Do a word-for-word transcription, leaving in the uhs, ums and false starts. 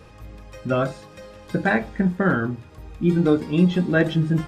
Thus, the facts confirm even those ancient legends and